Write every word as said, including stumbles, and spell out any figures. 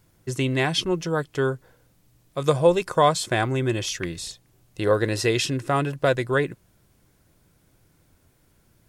is the National Director of the Holy Cross Family Ministries, the organization founded by the great